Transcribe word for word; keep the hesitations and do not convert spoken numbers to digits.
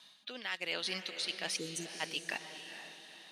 donar greus intoxicacions hepàtiques.